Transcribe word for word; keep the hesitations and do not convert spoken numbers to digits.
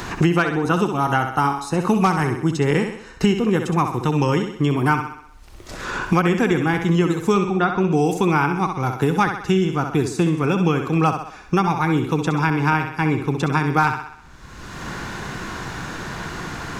Vì vậy, Bộ Giáo dục và Đào tạo sẽ không ban hành quy chế thi tốt nghiệp trung học phổ thông mới như mọi năm. Và đến thời điểm này thì nhiều địa phương cũng đã công bố phương án hoặc là kế hoạch thi và tuyển sinh vào lớp mười công lập năm học hai nghìn không trăm hai mươi hai hai nghìn không trăm hai mươi ba.